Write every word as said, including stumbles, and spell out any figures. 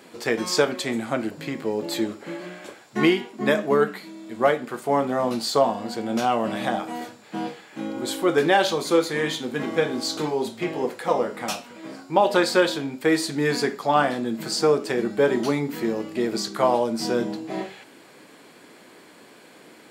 facilitated seventeen hundred people to meet, network, write and perform their own songs in an hour and a half. It was for the National Association of Independent Schools People of Color Conference. Multi-session Face the Music client and facilitator Betty Wingfield gave us a call and said,